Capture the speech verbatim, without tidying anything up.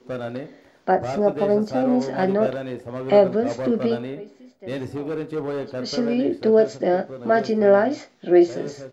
But Singaporeans are not averse to be racist, especially towards the marginalized races.